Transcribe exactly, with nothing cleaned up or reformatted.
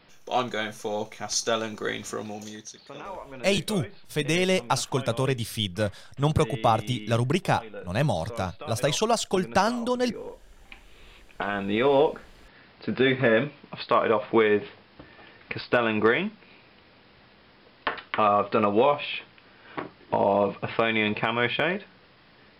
But I'm going for Castellan Green for a more muted color. Ehi tu, fedele ascoltatore di Feed, non preoccuparti, la rubrica non è morta, la stai solo ascoltando nel... And the Orc, to do him, I've started off with Castellan Green. Uh, I've done a wash of Athonian Camo Shade,